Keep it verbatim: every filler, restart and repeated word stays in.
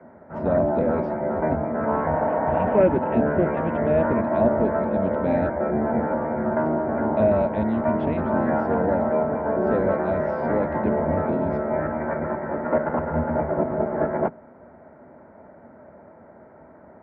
does. Also, I have an input image map and an output image map, uh, and you can change these. So, like, so I select a different one of these.